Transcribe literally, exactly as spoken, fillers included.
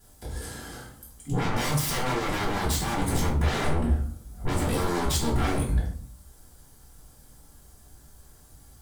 You don't follow an avalanche now because you're born with an irrational brain.